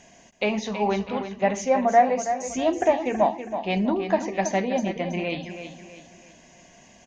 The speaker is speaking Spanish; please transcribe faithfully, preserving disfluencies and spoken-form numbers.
En su juventud, García Morales siempre afirmó que nunca se casaría ni tendría hijos.